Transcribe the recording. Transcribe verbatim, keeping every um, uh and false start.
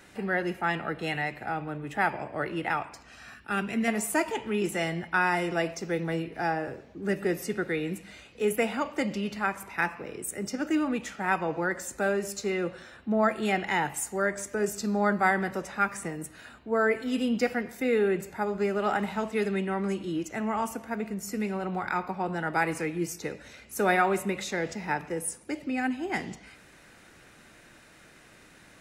can rarely find organic um, when we travel or eat out. Um, and then a second reason I like to bring my uh, Live Good Super Greens is they help the detox pathways. And typically when we travel, we're exposed to more E M Fs, we're exposed to more environmental toxins, we're eating different foods, probably a little unhealthier than we normally eat, and we're also probably consuming a little more alcohol than our bodies are used to. So I always make sure to have this with me on hand.